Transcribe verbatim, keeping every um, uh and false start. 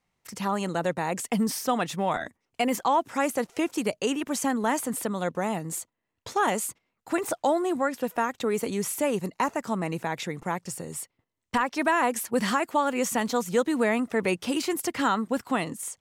Italian leather bags, and so much more. And is all priced at fifty to eighty percent less than similar brands. Plus, Quince only works with factories that use safe and ethical manufacturing practices. Pack your bags with high-quality essentials you'll be wearing for vacations to come with Quince.